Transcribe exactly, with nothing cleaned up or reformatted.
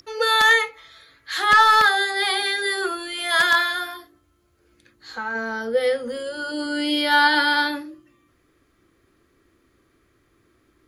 my hallelujah, hallelujah.